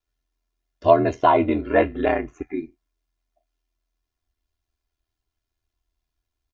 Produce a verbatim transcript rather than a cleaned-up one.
Thorneside in Redland City.